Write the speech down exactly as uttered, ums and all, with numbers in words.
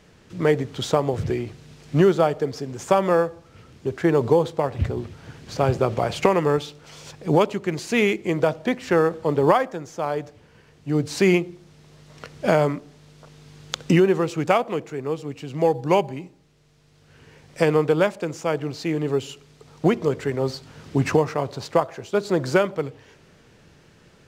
Made it to some of the news items in the summer, neutrino ghost particle sized up by astronomers. And what you can see in that picture on the right-hand side, you would see um, a universe without neutrinos, which is more blobby. And on the left-hand side, you'll see a universe with neutrinos, which wash out the structure. So that's an example